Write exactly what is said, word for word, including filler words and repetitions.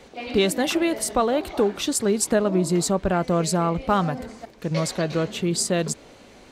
Tiesnešu vietas paliek tukšas, līdz televīzijas operatora zāli pamet. Kad noskaidrot šīs sēdes